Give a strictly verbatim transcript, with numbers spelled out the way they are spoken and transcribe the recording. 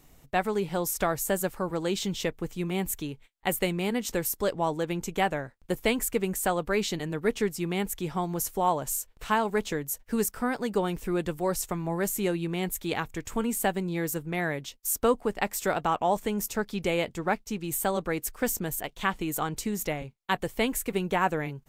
Beverly Hills star says of her relationship with Umansky as they managed their split while living together. The Thanksgiving celebration in the Richards-Umansky home was flawless. Kyle Richards, who is currently going through a divorce from Mauricio Umansky after twenty-seven years of marriage, spoke with Extra about all things Turkey Day at DirecTV celebrates Christmas at Kathy's on Tuesday. At the Thanksgiving gathering,